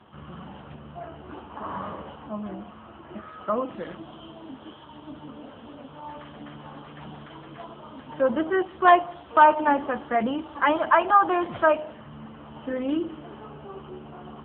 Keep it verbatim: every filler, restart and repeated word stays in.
Okay. Exposure. So this is like Five Nights at Freddy's. I I know there's like three.